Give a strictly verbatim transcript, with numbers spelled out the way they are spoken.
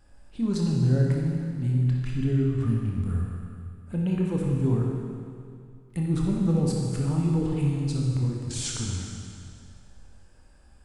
He was an American named Peter Vredenburgh, a native of New York, and was one of the most valuable hands on board the schooner.